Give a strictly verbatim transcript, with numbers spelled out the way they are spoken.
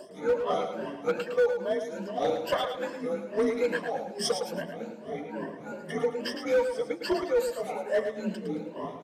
The kilometers traveling waiting home somewhere. You don't true yourself, true yourself with everything to do.